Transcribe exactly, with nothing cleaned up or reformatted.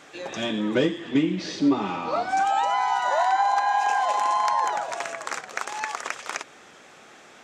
and make me smile.